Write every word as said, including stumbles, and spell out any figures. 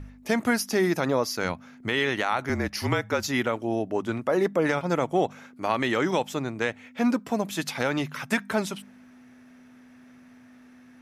템플스테이 다녀왔어요. 매일 야근에 주말까지 일하고 뭐든 빨리빨리 하느라고 마음에 여유가 없었는데 핸드폰 없이 자연이 가득한 숲